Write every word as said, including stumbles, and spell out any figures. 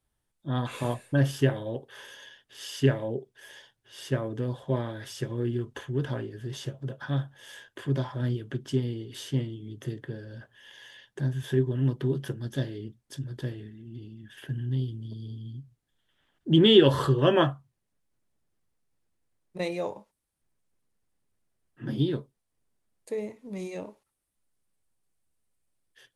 啊，好，那小小小的话，小有葡萄也是小的哈，葡萄好像也不界限于这个，但是水果那么多，怎么在怎么在分类呢？里面有核吗？没有，没有。对，没有。